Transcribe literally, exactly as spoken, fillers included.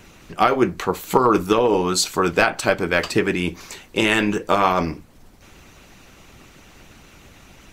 I would prefer those for that type of activity. And um,